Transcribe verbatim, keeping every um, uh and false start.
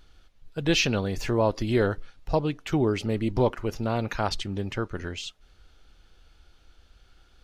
Additionally, throughout the year, public tours may be booked with non-costumed interpreters.